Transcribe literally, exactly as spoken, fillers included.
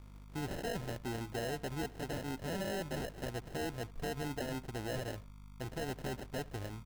He was so happy one day that he had forgotten all about how the toad had pulled him down to the water, until the toad spoke to him.